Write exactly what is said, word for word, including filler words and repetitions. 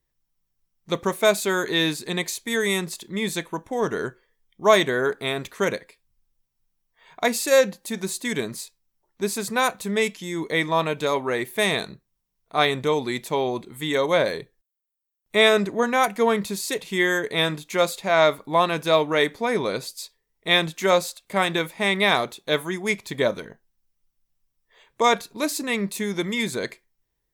The professor is an experienced music reporter, writer, and critic. I said to the students, "This is not to make you a Lana Del Rey fan," Iandoli told V O A. "And we're not going to sit here and just have Lana Del Rey playlists and just kind of hang out every week together." But listening to the music,